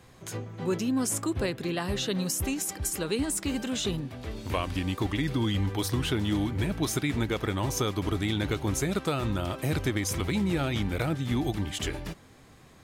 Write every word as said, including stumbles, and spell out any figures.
Bodimo skupaj pri lajšanju stisk slovenskih družin. Vabljeni k ogledu in poslušanju neposrednega prenosa dobrodelnega koncerta na R T V Slovenija in Radiu Ognjišče.